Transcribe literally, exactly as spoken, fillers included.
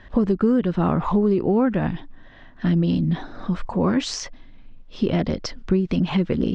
for the good of our holy order. I mean, of course," he added, breathing heavily.